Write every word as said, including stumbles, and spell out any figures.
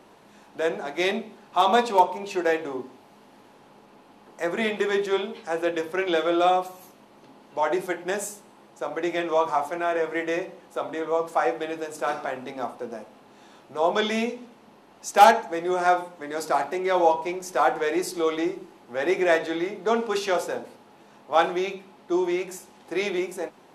Then again, how much walking should I do? Every individual has a different level of body fitness. Somebody can walk half an hour every day. Somebody will walk five minutes and start panting after that. Normally, start when you have when you're starting your walking. Start very slowly, very gradually. Don't push yourself. One week, two weeks, three weeks, and